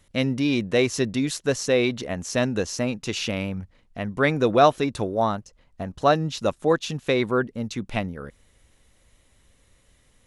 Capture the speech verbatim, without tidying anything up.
Indeed, they seduce the sage and send the saint to shame, and bring the wealthy to want, and plunge the fortune-favored into penury.